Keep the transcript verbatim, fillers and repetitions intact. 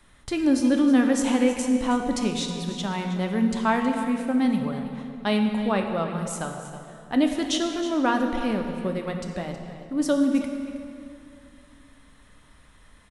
those little nervous headaches and palpitations which I am never entirely free from anywhere, I am quite well myself, and if the children were rather pale before they went to bed, it was only because